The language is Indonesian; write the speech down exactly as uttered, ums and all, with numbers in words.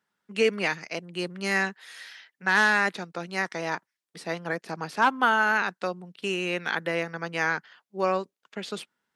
Game ya, endgame-nya. Nah, contohnya kayak misalnya nge-raid sama-sama atau mungkin ada yang namanya world versus